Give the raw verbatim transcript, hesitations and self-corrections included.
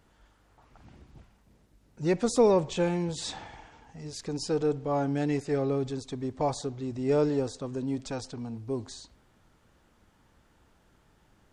The Epistle of James is considered by many theologians to be possibly the earliest of the New Testament books.